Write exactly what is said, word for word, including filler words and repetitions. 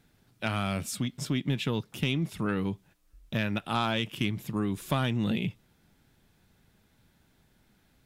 uh, Sweet Sweet Mitchell came through, and I came through finally.